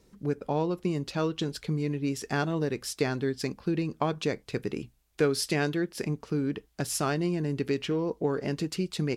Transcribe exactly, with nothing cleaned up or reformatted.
with all of the intelligence community's analytic standards, including objectivity. Those standards include assigning an individual or entity to make